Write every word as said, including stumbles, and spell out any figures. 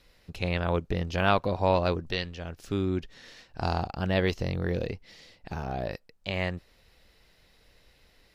came, I would binge on alcohol, I would binge on food, uh, on everything really. Uh, and